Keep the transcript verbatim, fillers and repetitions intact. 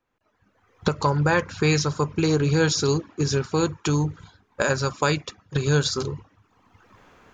The combat phase of a play rehearsal is referred to as a fight rehearsal.